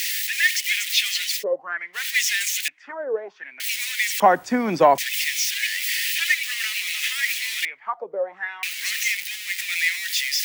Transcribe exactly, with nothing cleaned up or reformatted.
The next bit of children's programming represents the deterioration in the quality of cartoons offered to kids today. Having grown up on the high quality of Huckleberry Hound,